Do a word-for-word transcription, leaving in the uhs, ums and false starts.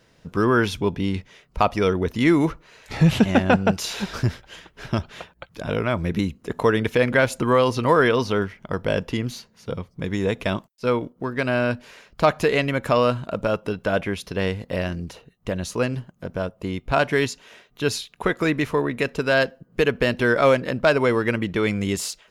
Brewers will be popular with you. And I don't know, maybe according to Fangraphs, the Royals and Orioles are, are bad teams. So maybe they count. So we're going to talk to Andy McCullough about the Dodgers today and Dennis Lin about the Padres. Just quickly before we get to that, bit of banter. Oh, and, and by the way, we're going to be doing these